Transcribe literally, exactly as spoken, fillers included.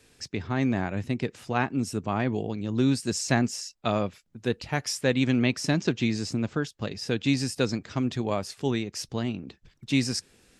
behind that. I think it flattens the Bible, and you lose the sense of the text that even makes sense of Jesus in the first place. So Jesus doesn't come to us fully explained. Jesus